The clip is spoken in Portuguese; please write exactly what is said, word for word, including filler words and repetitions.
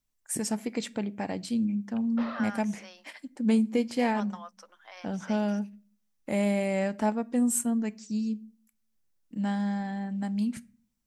Você só fica, tipo, ali paradinho, então minha Ah, cabeça sei. tô bem entediada. Monótono. É, sei. Aham. É, eu tava pensando aqui na, na minha.